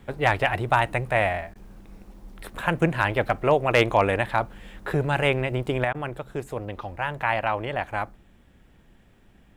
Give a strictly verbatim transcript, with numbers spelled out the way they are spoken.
อยากจะอธิบายตั้งแต่ขั้นพื้นฐานเกี่ยวกับโรคมะเร็งก่อนเลยนะครับคือมะเร็งเนี่ยจริงๆแล้วมันก็คือส่วนหนึ่งของร่างกายเรานี่แหละครับ